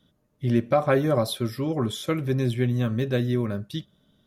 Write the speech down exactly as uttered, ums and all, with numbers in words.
Il est par ailleurs à ce jour le seul Vénézuélien médaillé olympique.